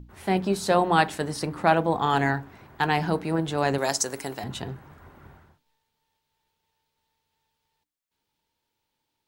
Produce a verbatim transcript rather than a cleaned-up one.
Thank you so much for this incredible honor, and I hope you enjoy the rest of the convention.